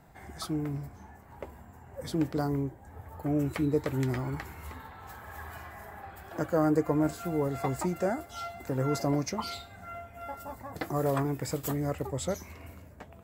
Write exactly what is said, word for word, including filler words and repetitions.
es un, es un plan con un fin determinado, ¿no? Acaban de comer su alfalfita, que les gusta mucho. Ahora van a empezar también a reposar.